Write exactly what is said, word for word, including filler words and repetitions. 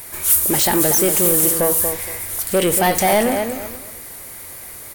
Mashamba zetu ziko very fertile.